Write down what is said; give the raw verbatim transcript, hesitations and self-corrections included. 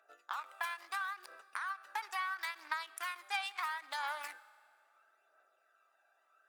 Up and down, up and down, and night and day, hello.